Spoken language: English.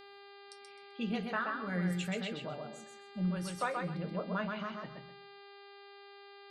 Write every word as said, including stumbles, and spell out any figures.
He had found where his treasure was, and was frightened at what might happen.